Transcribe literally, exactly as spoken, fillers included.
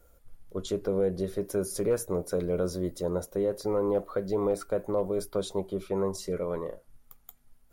Учитывая дефицит средств на цели развития, настоятельно необходимо искать новые источники финансирования.